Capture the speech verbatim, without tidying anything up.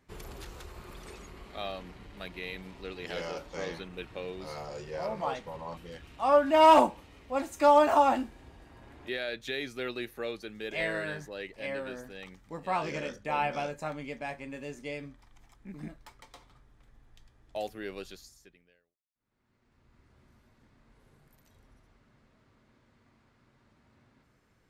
Um, my game literally has yeah, a frozen mid-pose. Uh, yeah, I don't know what's going on here. Oh no! What is going on? Yeah, Jay's literally frozen mid-air and is like end Error. of his thing. We're probably yeah, gonna die by the time we get back into this game. All three of us just sitting there.